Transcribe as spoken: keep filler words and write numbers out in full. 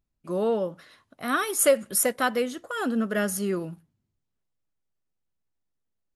Go. Ai, você tá desde quando no Brasil?